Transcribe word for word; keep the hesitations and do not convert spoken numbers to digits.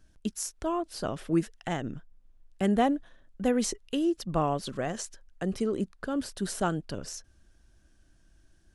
It starts off with M, and then there is eight bars rest until it comes to Santos.